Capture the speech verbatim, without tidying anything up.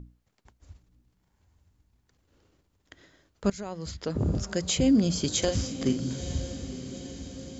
пожалуйста скачай мне сейчас стыдно